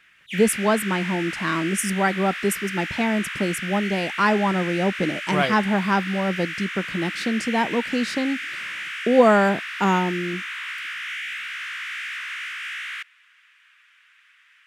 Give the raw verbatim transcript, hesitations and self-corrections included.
this was my hometown. This is where I grew up. This was my parents' place. One day I want to reopen it and right. have her have more of a deeper connection to that location. Or, um,